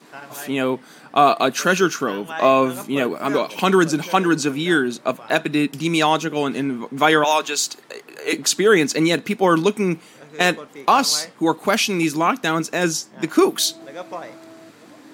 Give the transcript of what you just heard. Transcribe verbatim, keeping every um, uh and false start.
you know, uh, a treasure trove of, you know, hundreds and hundreds of years of epidemiological and, and virologist experience, and yet people are looking at us who are questioning these lockdowns as the kooks.